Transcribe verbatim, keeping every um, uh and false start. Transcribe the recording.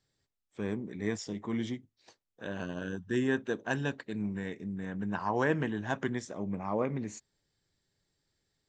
فاهم؟ اللي هي السايكولوجي. آه ديت قال لك ان ان من عوامل الهابينس او من عوامل